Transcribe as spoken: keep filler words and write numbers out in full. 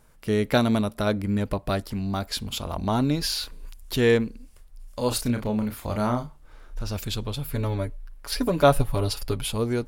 Και κάναμε ένα tag, ναι παπάκι Μάξιμος Σαλαμάνης. Και ως την επόμενη φορά θα σας αφήσω όπως αφήνω με σχεδόν κάθε φορά σε αυτό το επεισόδιο,